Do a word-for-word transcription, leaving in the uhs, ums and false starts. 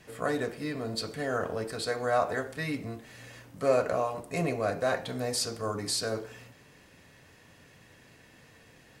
Afraid of humans, apparently, because they were out there feeding. But um, anyway, back to Mesa Verde. So